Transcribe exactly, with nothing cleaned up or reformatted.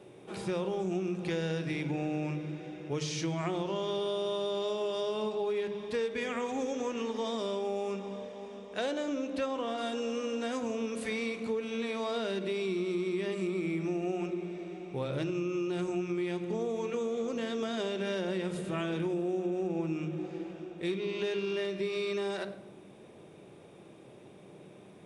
أكثرهم كاذبون والشعراء يتبعهم الغاوون ألم تر أنهم في كل واد يهيمون وأنهم يقولون ما لا يفعلون إلا الذين